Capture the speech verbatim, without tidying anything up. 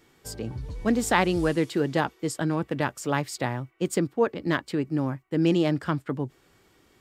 When deciding whether to adopt this unorthodox lifestyle, it's important not to ignore the many uncomfortable